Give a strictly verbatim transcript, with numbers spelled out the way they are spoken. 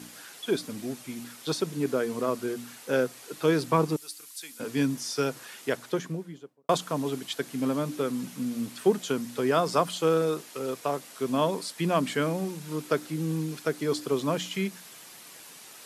że jestem głupi, że sobie nie dają rady. To jest bardzo destrukcyjne, więc jak ktoś mówi, że porażka może być takim elementem twórczym, to ja zawsze tak no, spinam się w, takim, w takiej ostrożności.